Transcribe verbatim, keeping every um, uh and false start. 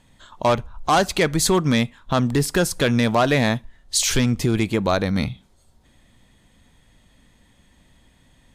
और आज के एपिसोड में हम डिस्कस करने वाले हैं स्ट्रिंग थ्योरी के बारे में।